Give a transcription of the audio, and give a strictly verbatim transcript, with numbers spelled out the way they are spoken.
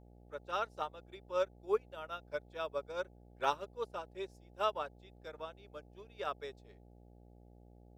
પ્રચાર સામગ્રી પર કોઈ નાણાં ખર્ચ્યા વગર ગ્રાહકો સાથે સીધા વાતચીત કરવાની મંજૂરી આપે છે.